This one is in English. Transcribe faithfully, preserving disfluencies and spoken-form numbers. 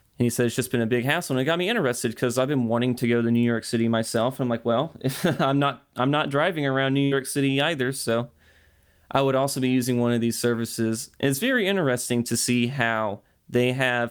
he said, it's just been a big hassle. And it got me interested because I've been wanting to go to New York City myself. And I'm like, well, I'm not, I'm not driving around New York City either. So I would also be using one of these services. It's very interesting to see how they have